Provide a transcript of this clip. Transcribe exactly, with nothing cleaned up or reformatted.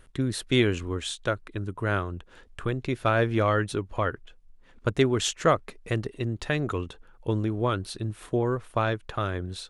Two spears were stuck in the ground, twenty-five yards apart, but they were struck and entangled only once in four or five times.